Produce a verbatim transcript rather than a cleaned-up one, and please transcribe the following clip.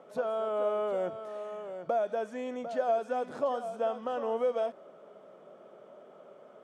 بعد از اینی که ازت خواستم منو ببر